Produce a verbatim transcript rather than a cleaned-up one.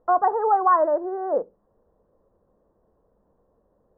เออไปให้ไวๆเลยพี่